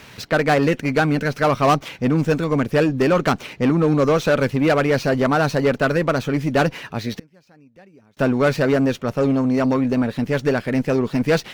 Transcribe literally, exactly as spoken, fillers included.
descarga eléctrica mientras trabajaba en un centro comercial de Lorca. El uno uno dos recibía varias llamadas ayer tarde para solicitar asistencia sanitaria. Hasta el lugar se habían desplazado una unidad móvil de emergencias de la Gerencia de Urgencias